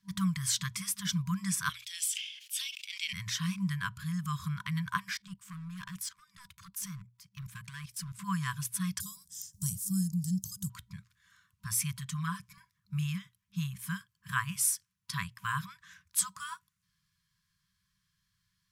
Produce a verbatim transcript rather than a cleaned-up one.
des Statistischen Bundesamtes zeigt in den entscheidenden Aprilwochen einen Anstieg von mehr als hundert Prozent im Vergleich zum Vorjahreszeitraum bei folgenden Produkten: passierte Tomaten, Mehl, Hefe, Reis, Teigwaren, Zucker